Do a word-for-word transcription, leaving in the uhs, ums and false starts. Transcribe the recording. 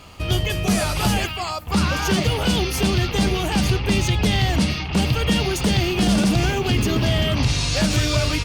Looking for a life of fire. But she'll go home soon and then we'll have some peace again. But for now we're staying out of her way till then. Everywhere we